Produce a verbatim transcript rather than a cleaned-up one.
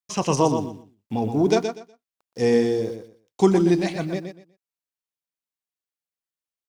ستظل موجودة. آه كل اللي احنا